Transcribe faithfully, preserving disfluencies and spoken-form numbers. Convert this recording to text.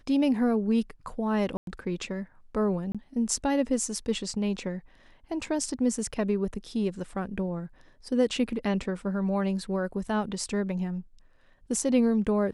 Deeming her a weak, quiet old creature, Berwin, in spite of his suspicious nature, entrusted Missus Kebby with the key of the front door, so that she could enter for her morning's work without disturbing him. The sitting-room door